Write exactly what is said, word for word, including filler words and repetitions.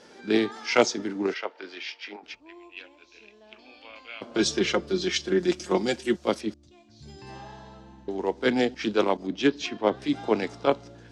de șase virgulă șaptezeci și cinci miliarde de lei. Drumul va avea peste șaptezeci și trei de kilometri, va fi europene și de la buget și va fi conectat